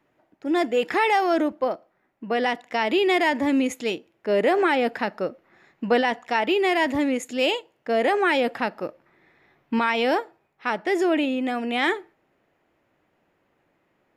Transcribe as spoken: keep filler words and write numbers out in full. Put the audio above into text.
तुन देखाडावं रूप, बलात्कारी नराधा मिसले कर माय खाक, बलात्कारी नराधा मिसले कर माय खाक. माय हात जोडी नवण्या